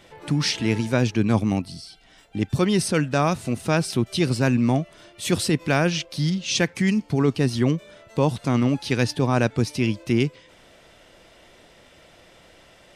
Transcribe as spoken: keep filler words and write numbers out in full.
touche les rivages de Normandie. Les premiers soldats font face aux tirs allemands sur ces plages qui, chacune pour l'occasion, portent un nom qui restera à la postérité,